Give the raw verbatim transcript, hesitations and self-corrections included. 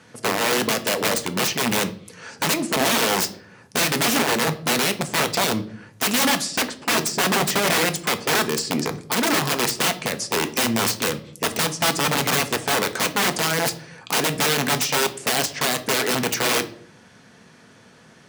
have to worry about that Western Michigan game. The thing for me is that division winner, that eight and four team, they gave up six point seven two yards per play this season. I don't know how they stopped Kent State in this game. If Kent State's able to get off the field a couple of times, I think they're in good shape, fast track there in Detroit.